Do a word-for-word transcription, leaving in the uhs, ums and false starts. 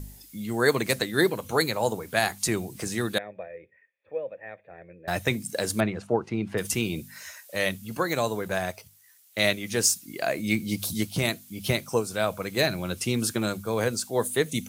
you were able to get that. You were able to bring it all the way back, too, because you were down by twelve at halftime, and I think as many as fourteen, fifteen, and you bring it all the way back, and you just you you you can't you can't close it out. But again, when a team is going to go ahead and score fifty